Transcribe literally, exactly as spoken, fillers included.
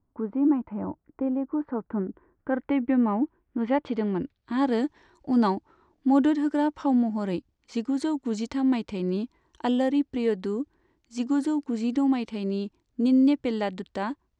गुजि मायथाइयाव तेलुगु सावथुन कर्तव्यमआव नुजाथिदोंमोन आरो उनाव मदद होग्रा फाव महरै जिगुजौ गुजिथाम मायथाइनि आल्लरी प्रियुडु, जिगुजौ गुजिद' मायथाइनि निन्ने पेल्लादुता